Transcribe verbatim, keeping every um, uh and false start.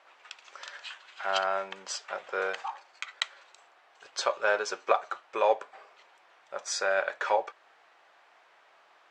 and at the, the top there there's a black blob. That's uh, a cob.